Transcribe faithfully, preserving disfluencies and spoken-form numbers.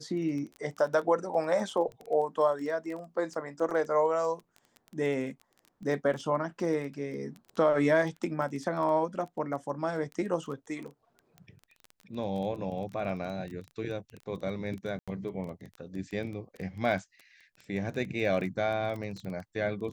si estás de acuerdo con eso o todavía tienes un pensamiento retrógrado de, de personas que, que todavía estigmatizan a otras por la forma de vestir o su estilo. No, no, para nada. Yo estoy de- totalmente de acuerdo con lo que estás diciendo. Es más, fíjate que ahorita mencionaste algo